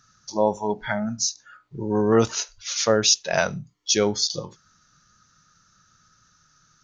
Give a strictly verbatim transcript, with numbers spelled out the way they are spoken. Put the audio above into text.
Slovo parents, Ruth First and Joe Slovo.